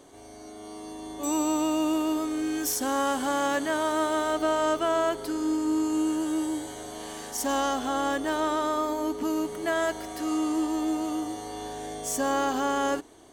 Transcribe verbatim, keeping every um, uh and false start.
Sahana vavatu, Sahana bhuknaktu, Sahana